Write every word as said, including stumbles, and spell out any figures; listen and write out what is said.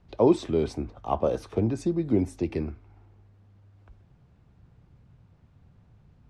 auslösen, aber es könnte sie begünstigen.